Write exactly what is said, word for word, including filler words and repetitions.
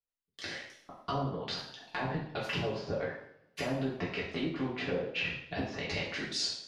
Arnold, Abbot of Kelso, founded the cathedral church at Saint Andrews.